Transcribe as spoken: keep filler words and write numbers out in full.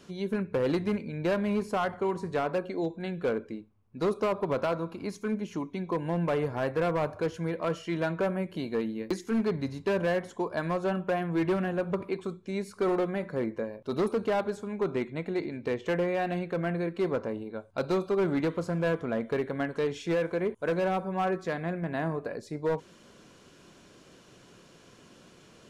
ये फिल्म पहले दिन इंडिया में ही साठ करोड़ से ज्यादा की ओपनिंग करती। दोस्तों आपको बता दूं कि इस फिल्म की शूटिंग को मुंबई, हैदराबाद, कश्मीर और श्रीलंका में की गई है। इस फिल्म के डिजिटल राइट्स को अमेज़न प्राइम वीडियो ने लगभग एक सौ तीस करोड़ में खरीदा है। तो दोस्तों क्या आप इस फिल्म को देखने के लिए इंटरेस्टेड है या नहीं, कमेंट करके बताइएगा। और दोस्तों अगर वीडियो पसंद आया तो लाइक करे, कमेंट करे, शेयर करे। और अगर आप हमारे चैनल में नए हो तो ऐसी बॉक्स